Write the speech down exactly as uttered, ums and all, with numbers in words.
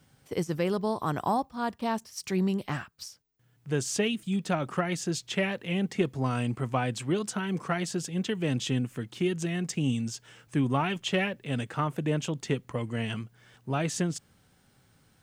is available on all podcast streaming apps. The Safe Utah Crisis Chat and Tip Line provides real-time crisis intervention for kids and teens through live chat and a confidential tip program. Licensed